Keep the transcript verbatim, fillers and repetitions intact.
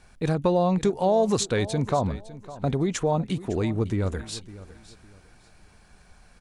It had belonged to all the states in common, and to each one equally with the others.